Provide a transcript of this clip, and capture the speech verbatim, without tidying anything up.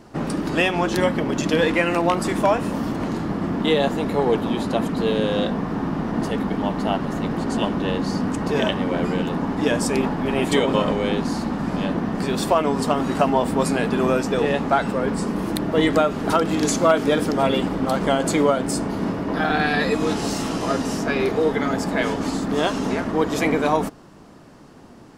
Liam, what do you reckon? Would you do it again on a one two five? Yeah, I think I would. You just have to take a bit more time, I think, because it's long days to yeah. get anywhere, really. Yeah, so we need fewer motorways. Yeah. Because it was fun all the time to come off, wasn't it? Did all those little yeah. back roads. Well, you, how would you describe the Elephant Rally? Like uh, two words. Uh, it was, I'd say, organised chaos. Yeah? Yeah. What do you think of the whole